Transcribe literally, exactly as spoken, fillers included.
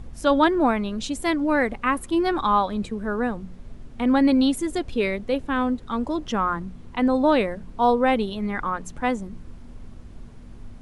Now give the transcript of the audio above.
So one morning she sent word asking them all into her room, and when the nieces appeared they found Uncle John and the lawyer already in their aunt's presence.